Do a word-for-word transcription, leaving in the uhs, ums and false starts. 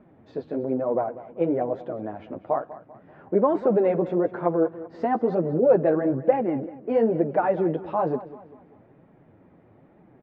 system we know about in Yellowstone National Park. We've also been able to recover samples of wood that are embedded in the geyser deposit